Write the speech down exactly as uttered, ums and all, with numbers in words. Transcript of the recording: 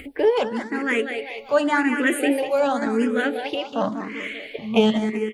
good. We feel like going out and blessing the world, and we love people. And